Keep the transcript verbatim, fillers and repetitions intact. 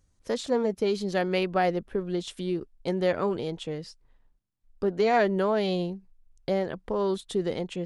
Such limitations are made by the privileged few in their own interest, but they are annoying and opposed to the interest